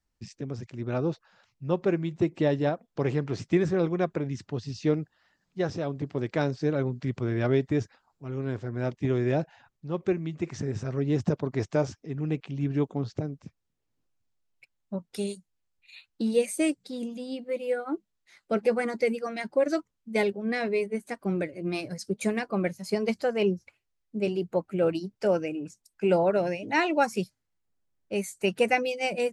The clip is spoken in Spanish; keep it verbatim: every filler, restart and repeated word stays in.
sistemas equilibrados, no permite que haya, por ejemplo, si tienes alguna predisposición, ya sea un tipo de cáncer, algún tipo de diabetes o alguna enfermedad tiroidea, no permite que se desarrolle esta porque estás en un equilibrio constante. Ok. Y ese equilibrio, porque bueno, te digo, me acuerdo de alguna vez de esta conversación, me escuché una conversación de esto del, del hipoclorito, del cloro, de algo así. Este, que también es,